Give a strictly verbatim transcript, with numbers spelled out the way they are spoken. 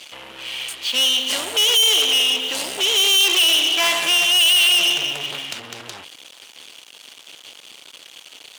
সেই তুমি নেই, তুমি নেই সাথে।